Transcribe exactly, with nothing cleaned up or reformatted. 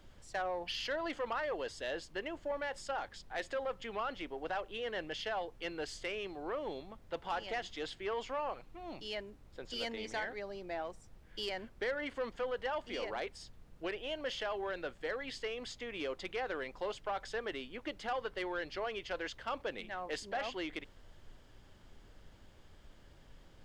So... Shirley from Iowa says, the new format sucks. I still love Jumanji, but without Ian and Michelle in the same room, the podcast Ian. just feels wrong. Hmm. Ian, Ian, these here. aren't real emails. Ian. Barry from Philadelphia Ian. writes, when Ian and Michelle were in the very same studio together in close proximity, you could tell that they were enjoying each other's company. No, Especially no. you could...